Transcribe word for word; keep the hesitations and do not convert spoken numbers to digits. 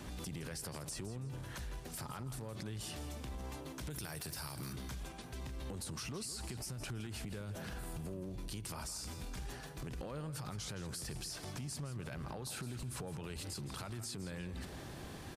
die die Restauration verantwortlich begleitet haben. Und zum Schluss gibt es natürlich wieder Wo geht was? Mit euren Veranstaltungstipps, diesmal mit einem ausführlichen Vorbericht zum traditionellen